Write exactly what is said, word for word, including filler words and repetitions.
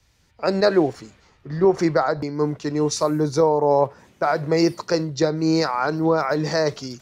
عندنا لوفي، اللوفي بعد ممكن يوصل لزورو بعد ما يتقن جميع أنواع الهاكي.